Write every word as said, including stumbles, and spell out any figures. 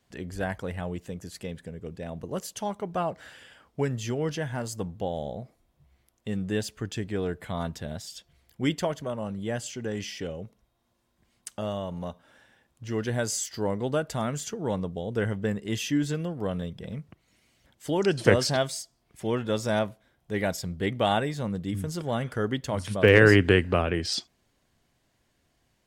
exactly how we think this game's going to go down. But let's talk about when Georgia has the ball in this particular contest. We talked about on yesterday's show, um, Georgia has struggled at times to run the ball. There have been issues in the running game. Florida it's does fixed. have Florida does have they got some big bodies on the defensive line. Kirby talked about very this. big bodies.